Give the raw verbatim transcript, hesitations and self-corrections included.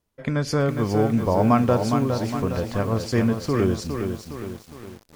Ereignisse bewogen Baumann dazu, sich von der Terrorszene zu lösen.